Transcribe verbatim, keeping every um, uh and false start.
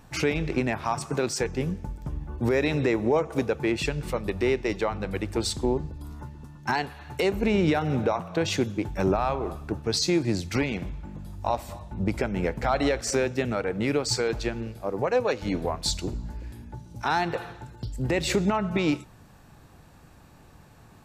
trained in a hospital setting wherein they work with the patient from the day they join the medical school. And every young doctor should be allowed to pursue his dream of becoming a cardiac surgeon or a neurosurgeon or whatever he wants to. And there should not be